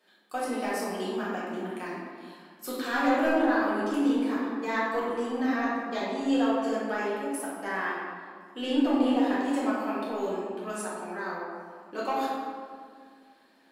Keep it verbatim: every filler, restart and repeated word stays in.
ก็จะมีการส่งลิงก์มาแบบนี้เหมือนกันสุดท้ายแล้วเรื่องราวอยู่ที่ลิงก์ค่ะอย่ากดลิงก์นะคะอย่างที่เราเตือนไปทุกสัปดาห์ลิงก์ตรงนี้แหละค่ะที่จะมาคอนโทรลโทรศัพท์ของเราแล้วก็